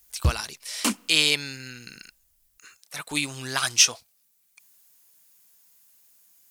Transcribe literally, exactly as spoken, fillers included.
particolari, e, tra cui un lancio.